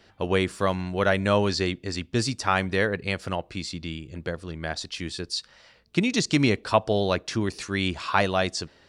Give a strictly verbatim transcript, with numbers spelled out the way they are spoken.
away from what I know is a is a busy time there at Amphenol P C D in Beverly, Massachusetts. Can you just give me a couple, like two or three highlights of